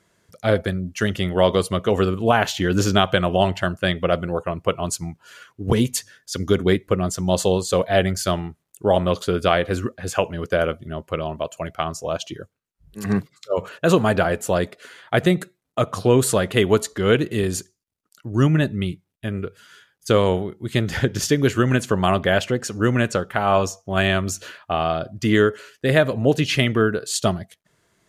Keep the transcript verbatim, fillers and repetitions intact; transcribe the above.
I've been drinking raw goat's milk over the last year. This has not been a long-term thing, but I've been working on putting on some weight, some good weight, putting on some muscle. So adding some raw milk to the diet has has helped me with that. I've, you know, put on about twenty pounds the last year. Mm-hmm. So that's what my diet's like. I think a close, like, hey, what's good is ruminant meat. And so we can distinguish ruminants from monogastrics. Ruminants are cows, lambs, uh, deer. They have a multi-chambered stomach.